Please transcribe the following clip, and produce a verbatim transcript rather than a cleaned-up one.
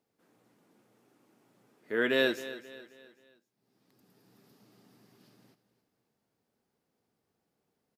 Here it is.